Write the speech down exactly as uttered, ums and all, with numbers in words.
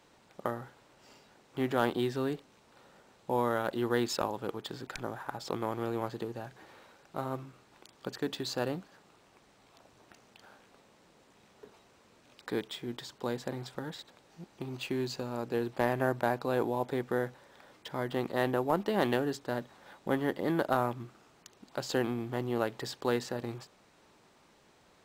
or new drawing easily, or uh, erase all of it, which is a kind of a hassle. No one really wants to do that. Um, let's go to settings. Go to display settings first. You can choose, uh, there's banner, backlight, wallpaper, charging, and uh, one thing I noticed that when you're in um, a certain menu like display settings,